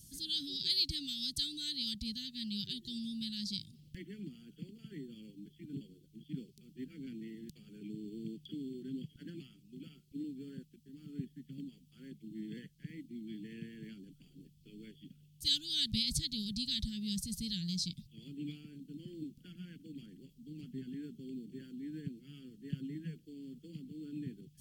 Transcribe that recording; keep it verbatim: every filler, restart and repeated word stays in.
ဆိုတော့ဟိုအဲ့ဒီထက်မှာရောចောင်းသားတွေရောဒေသခံတွေရောအကုန်လုံးပဲလားရှင်အဲ့ဒီမှာចောင်းသားတွေတော့မရှိတော့ဘူးမရှိတော့ဒေသခံတွေပါတယ်လို့သူတွေမှာအဲ့ဒီမှာမူလသူတို့ပြောတဲ့ဒီမှာတွေစစ်ကြောင်းမှာပါတဲ့သူတွေပဲအဲ့ဒီသူတွေလည်းကလည်းပါတယ်တော်ပဲရှိတယ်ဆရာတို့ကဘယ်အချက်တွေကိုအဓိကထားပြီးတော့စစ်ဆေးတာလဲရှင်ဟောဒီမှာကျွန်တော်တို့တားထားတဲ့ပုံမှန်တွေပေါ့ပုံမှန်one forty-threeလို့one forty-fiveလို့one forty-fiveလို့one forty-four